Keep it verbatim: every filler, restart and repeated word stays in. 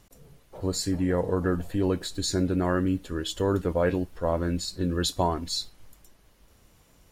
Placidia ordered Felix to send an army to restore the vital province in response.